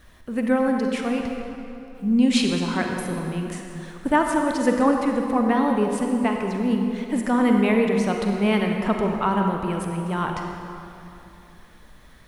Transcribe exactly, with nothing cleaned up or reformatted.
The girl in Detroit? I knew she was a heartless little minx. Without so much as a going through the formality of sending back his ring, has gone and married herself to a man and a couple of automobiles and a yacht.